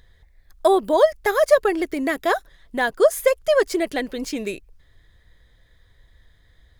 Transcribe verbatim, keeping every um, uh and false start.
ఓ బోల్ తాజా పండ్లు తిన్నాక నాకు శక్తి వచ్చినట్లనిపించింది.